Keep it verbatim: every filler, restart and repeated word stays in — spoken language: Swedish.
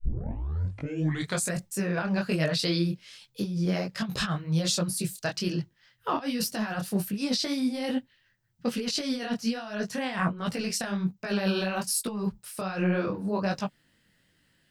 på olika sätt engagerar sig i, i kampanjer som syftar till ja, just det här att få fler tjejer, få fler tjejer att göra, träna till exempel, eller att stå upp för, våga ta